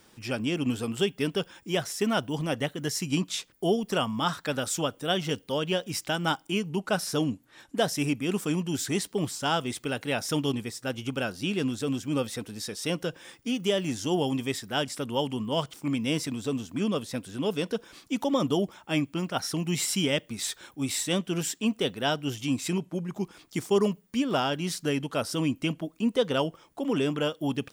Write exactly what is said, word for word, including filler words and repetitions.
de Janeiro nos anos oitenta e a senador na década seguinte. Outra marca da sua trajetória está na educação. Darcy Ribeiro foi um dos responsáveis pela criação da Universidade de Brasília nos anos mil novecentos e sessenta, idealizou a Universidade Estadual do Norte Fluminense nos anos mil novecentos e noventa e comandou a implantação dos C I E Ps, os Centros Integrados de Ensino Público, que foram pilares da educação em tempo integral, como lembra o deputado